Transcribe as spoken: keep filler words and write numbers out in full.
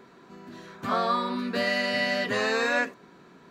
I'm better.